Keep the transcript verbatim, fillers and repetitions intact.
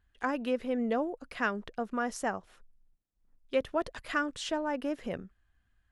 I give him no account of myself. Yet what account shall I give him?